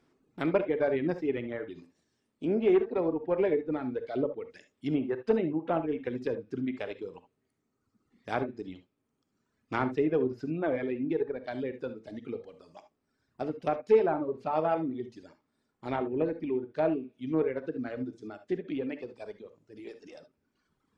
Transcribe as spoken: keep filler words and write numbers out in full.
நண்பர் கேட்டார், என்ன செய்யறீங்க அப்படின்னு. இங்க இருக்கிற ஒரு பொருளை எடுத்து நான் இந்த கல்லை போட்டேன், இனி எத்தனை நூற்றாண்டுகள் கழிச்சு அது திரும்பி கரைக்கு வரும் யாருக்கு தெரியும்? நான் செய்த ஒரு சின்ன வேலை, இங்க இருக்கிற கல்லை எடுத்து அந்த தண்ணிக்குள்ள போட்டதுதான். அது தற்செயலான ஒரு சாதாரண நிகழ்ச்சி தான். ஆனால் உலகத்தில் ஒரு கல் இன்னொரு இடத்துக்கு நகர்ந்துச்சுன்னா திருப்பி என்னைக்கு அது கரைக்கு வரும் தெரியவே தெரியாது.